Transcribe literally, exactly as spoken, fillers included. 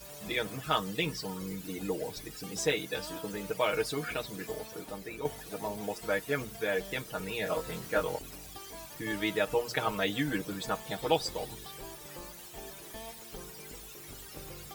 det är ju en handling som blir låst liksom i sig dessutom. Det är inte bara resurserna som blir låsta, utan det är också att man måste verkligen, verkligen planera och tänka då hur vill jag att de ska hamna i djuret och hur snabbt kan jag få loss dem.